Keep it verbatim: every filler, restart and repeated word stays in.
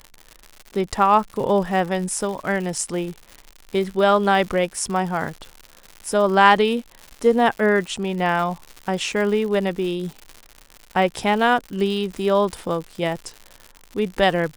They talk, O heaven, so earnestly, it well nigh breaks my heart. So, laddie, dinna urge me now, I surely winna be. I cannot leave the old folk yet, we'd better